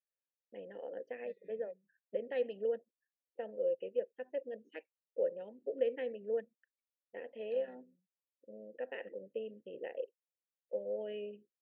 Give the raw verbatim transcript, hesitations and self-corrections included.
này nọ ở chai thì bây giờ đến tay mình luôn. Xong rồi cái việc sắp xếp ngân sách của nhóm cũng đến tay mình luôn. Đã thế, ơ, À. ừm, các bạn cùng team thì lại ôi!